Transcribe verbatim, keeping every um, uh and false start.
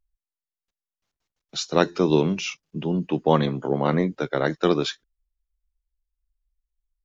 Es tracta, doncs, d'un topònim romànic de caràcter descriptiu.